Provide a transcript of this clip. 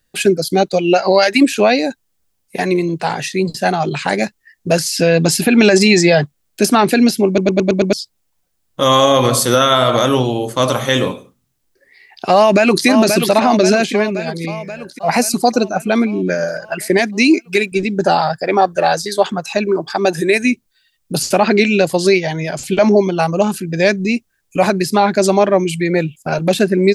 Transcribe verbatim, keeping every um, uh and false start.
معرفش انت سمعته ولا لا، هو قديم شويه يعني من بتاع عشرين سنه ولا حاجه. بس بس فيلم لذيذ يعني. تسمع عن فيلم اسمه البلبل بس؟ اه بس ده بقاله فترة حلوة. اه بقاله كتير، بس بصراحه ما بزهقش منه يعني. بحس فتره افلام ال- الالفينات دي الجيل الجديد بتاع كريم عبد العزيز واحمد حلمي ومحمد هنيدي. بصراحه جيل فظيع يعني، افلامهم اللي عملوها في البدايات دي الواحد بيسمعها كذا مره ومش بيمل. فالباشا تلميذ